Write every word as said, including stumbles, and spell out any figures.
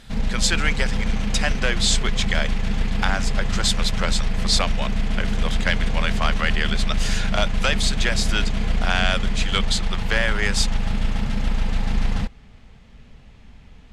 considering getting a Nintendo Switch game as a Christmas present for someone. Hopefully not a Cambridge one oh five radio listener. Uh, they've suggested uh, that she looks at the various